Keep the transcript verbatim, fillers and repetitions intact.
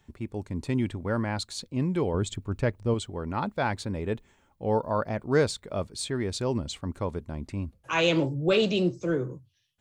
People continue to wear masks indoors to protect those who are not vaccinated or are at risk of serious illness from COVID nineteen. I am wading through